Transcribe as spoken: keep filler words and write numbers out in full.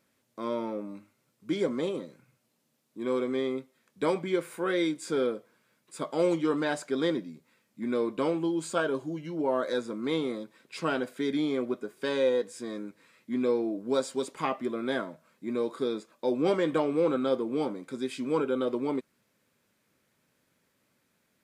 um, be a man. You know what I mean? Don't be afraid to to own your masculinity. You know, don't lose sight of who you are as a man trying to fit in with the fads and, you know, what's what's popular now. You know, because a woman don't want another woman. Because if she wanted another woman,